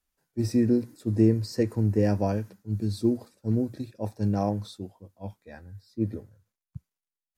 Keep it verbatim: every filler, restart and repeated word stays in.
Besiedelt zudem Sekundärwald und besucht, vermutlich auf der Nahrungssuche, auch gerne Siedlungen.